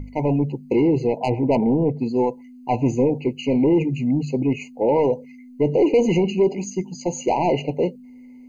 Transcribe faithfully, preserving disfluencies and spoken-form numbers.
ficava muito presa a julgamentos ou a visão que eu tinha mesmo de mim sobre a escola, e até às vezes gente de outros ciclos sociais, que até